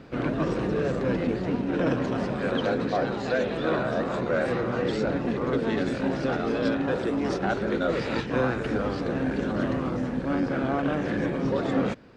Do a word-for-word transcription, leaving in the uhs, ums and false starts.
That's hard to say. Could be anything. He's happy enough.